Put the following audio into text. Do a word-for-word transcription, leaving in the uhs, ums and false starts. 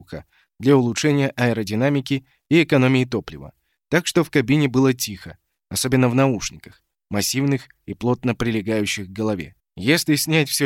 для улучшения аэродинамики и экономии топлива. Так что в кабине было тихо, особенно в наушниках, массивных и плотно прилегающих к голове. Если снять все